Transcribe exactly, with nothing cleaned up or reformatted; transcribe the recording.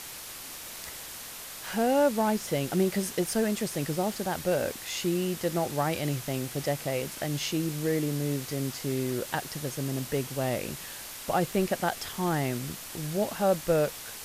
Her writing, I mean, because it's so interesting, because after that book, she did not write anything for decades, and she really moved into activism in a big way. But I think at that time, what her book